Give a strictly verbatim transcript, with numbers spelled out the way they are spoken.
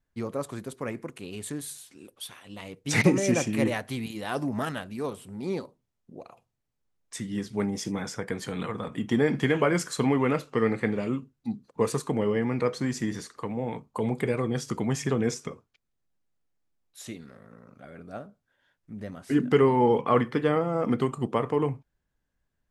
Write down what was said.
y otras cositas por ahí, porque eso es, o sea, la Sí, epítome de sí, la sí. creatividad humana, Dios mío. Wow. Sí, es buenísima esa canción, la verdad. Y tienen, tienen varias que son muy buenas, pero en general, mm, cosas como Bohemian Rhapsody, si dices, ¿cómo, cómo crearon esto? ¿Cómo hicieron esto? Sí, no, la verdad, Oye, demasiado. pero ahorita ya me tengo que ocupar, Pablo.